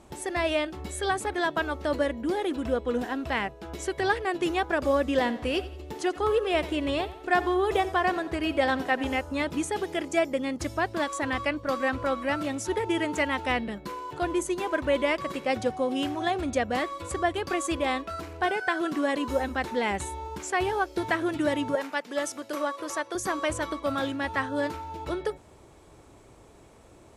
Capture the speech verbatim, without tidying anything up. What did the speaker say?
Senayan, Selasa delapan Oktober dua ribu dua puluh empat. Setelah nantinya Prabowo dilantik, Jokowi meyakini Prabowo dan para menteri dalam kabinetnya bisa bekerja dengan cepat melaksanakan program-program yang sudah direncanakan. Kondisinya berbeda ketika Jokowi mulai menjabat sebagai presiden pada tahun dua ribu empat belas. Saya waktu tahun dua ribu empat belas butuh waktu satu sampai satu koma lima tahun untuk